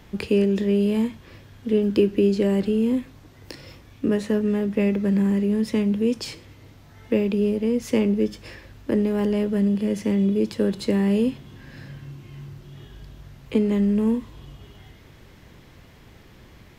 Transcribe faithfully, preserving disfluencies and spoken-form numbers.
खेल रही है, ग्रीन टी पी जा रही है। बस अब मैं ब्रेड बना रही हूँ, सैंडविच। ब्रेड ये रहे, सैंडविच बनने वाला है। बन गया सैंडविच और चाय। इन नन्नू